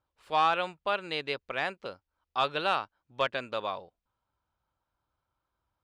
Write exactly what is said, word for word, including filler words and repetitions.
Form भरने दे परैंत्त अगला बटन दबाओ।